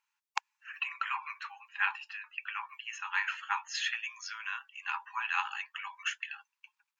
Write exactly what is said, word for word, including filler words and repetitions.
Für den Glockenturm fertigte die Glockengießerei Franz Schilling Söhne in Apolda ein Glockenspiel an.